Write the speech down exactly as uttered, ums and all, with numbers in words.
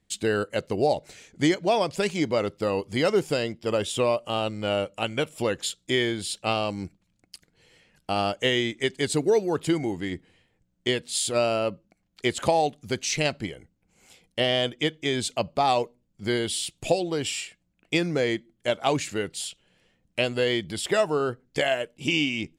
stare at the wall. The while I'm thinking about it, though, the other thing that I saw on uh, on Netflix is um, uh, a it, it's a World War Two movie. It's uh, it's called The Champion, and it is about this Polish inmate at Auschwitz, and they discover that he